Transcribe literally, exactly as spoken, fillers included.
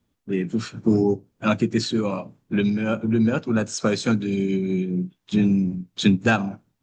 et pour, pour enquêter sur le meurtre, le meurtre ou la disparition de, d'une, d'une dame